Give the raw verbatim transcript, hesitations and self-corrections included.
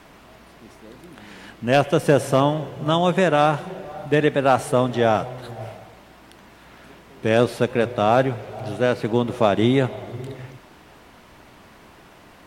Nesta sessão não haverá deliberação de ato. Peço ao secretário José Segundo Faria